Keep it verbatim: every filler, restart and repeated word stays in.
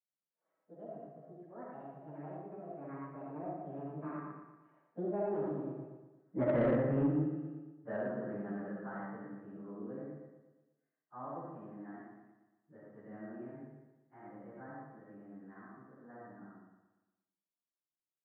To do this, the key four bit is generation of the Fibonacci with no experience in math. These are the main keys. The third thing, though, to remember the five seventeen rulers, all the Canaanites, the Sidonians, and the Hivites living in the mountains of Lebanon